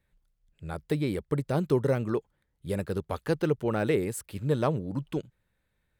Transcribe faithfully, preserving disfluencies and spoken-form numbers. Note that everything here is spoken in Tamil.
நத்தைய எப்படித்தான் தொடுறாங்களோ, எனக்கு அது பக்கத்துல போனாலே ஸ்கின் எல்லாம் உறுத்தும்.